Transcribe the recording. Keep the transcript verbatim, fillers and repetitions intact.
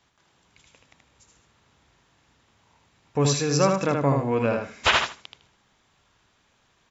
послезавтра погода